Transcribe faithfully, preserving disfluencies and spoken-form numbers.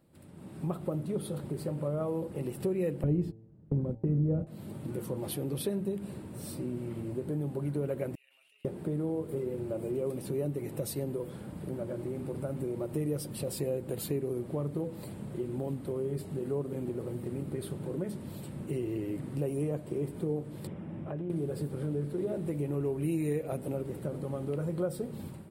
más cuantiosas que se han pagado en la historia del país en materia de formación docente. Sí, depende un poquito de la cantidad de materias, pero eh, en la medida de un estudiante que está haciendo una cantidad importante de materias, ya sea de tercero o de cuarto, el monto es del orden de los veinte mil pesos por mes. Eh, la idea es que esto alivie la situación del estudiante, que no lo obligue a tener que estar tomando horas de clase